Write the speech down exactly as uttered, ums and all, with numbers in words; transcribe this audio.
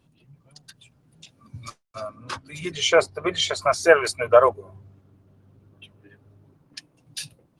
Ну, ты едешь сейчас, ты выйдешь сейчас на сервисную дорогу.